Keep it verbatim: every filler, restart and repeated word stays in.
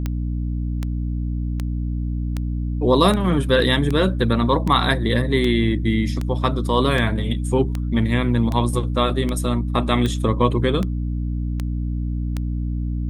والله انا مش ب... يعني مش برتب، انا بروح مع اهلي. اهلي بيشوفوا حد طالع يعني فوق من هنا من المحافظه بتاعتي، مثلا حد عامل اشتراكات وكده.